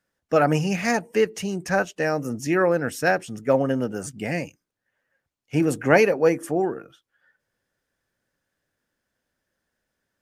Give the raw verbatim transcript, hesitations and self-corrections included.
But, I mean, he had fifteen touchdowns and zero interceptions going into this game. He was great at Wake Forest.